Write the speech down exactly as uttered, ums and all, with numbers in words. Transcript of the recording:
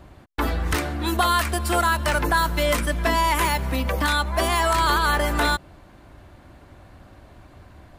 बात छोरा करता फेस पे है, पिठा पे वारना।